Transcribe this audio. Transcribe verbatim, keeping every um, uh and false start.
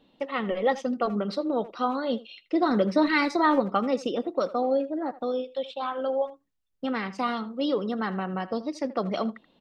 Cái thằng đấy là Sơn Tùng đứng số một thôi. Cái còn đứng số hai số ba vẫn có nghệ sĩ yêu thích của tôi, tức là tôi tôi share luôn. Nhưng mà sao, ví dụ như mà mà mà tôi thích Sơn Tùng thì ông